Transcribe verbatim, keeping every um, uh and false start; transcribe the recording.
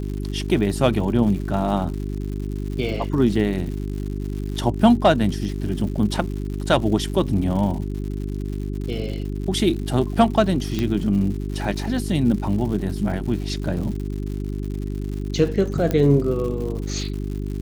쉽게 매수하기 어려우니까 예. 앞으로 이제 저평가된 주식들을 조금 찾아보고 싶거든요. 예. 혹시 저평가된 주식을 좀 잘 찾을 수 있는 방법에 대해서 좀 알고 계실까요? 저평가된 거